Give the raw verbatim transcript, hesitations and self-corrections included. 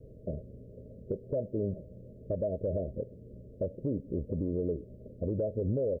that something about to happen. A speech is to be released. And he does it more